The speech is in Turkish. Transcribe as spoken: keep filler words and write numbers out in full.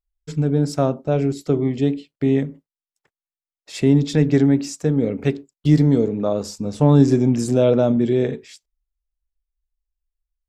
Dışında beni saatlerce tutabilecek bir şeyin içine girmek istemiyorum. Pek girmiyorum da aslında. Son izlediğim dizilerden biri işte